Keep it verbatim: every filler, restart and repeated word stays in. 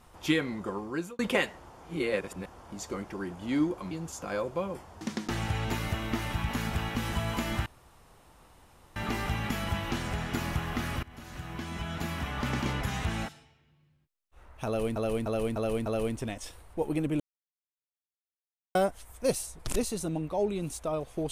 Jim Grizzly Kent. Yeah, he's going to review a Indian style bow. Hello, hello, hello, hello, hello, internet. What we're going to be uh, this this is the Mongolian style horse.